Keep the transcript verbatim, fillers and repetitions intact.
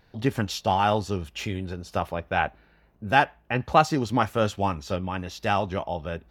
different styles of tunes and stuff like that. That, and plus it was my first one, so my nostalgia of it